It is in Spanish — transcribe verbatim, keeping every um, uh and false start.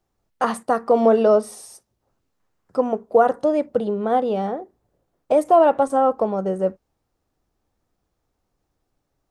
hasta como los, como cuarto de primaria. Esto habrá pasado como desde